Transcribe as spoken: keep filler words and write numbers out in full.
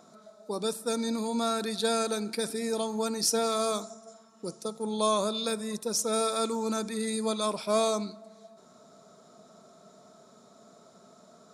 وبث منهما رجالا كثيرا ونساء واتقوا الله الذي تساءلون به والأرحام